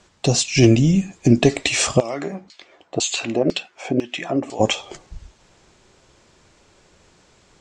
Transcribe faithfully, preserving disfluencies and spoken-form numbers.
Das Genie entdeckt die Frage, das Talent findet die Antwort.